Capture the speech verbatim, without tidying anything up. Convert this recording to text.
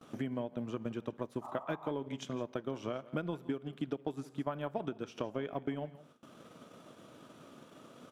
Mówimy o tym, że będzie to placówka ekologiczna, dlatego że będą zbiorniki do pozyskiwania wody deszczowej, aby ją